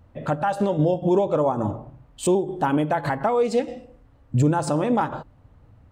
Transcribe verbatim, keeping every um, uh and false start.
ખટાશનો મોહ પૂરો કરવાનો। શું ટામેટા ખાટા હોય છે? જૂના સમયમાં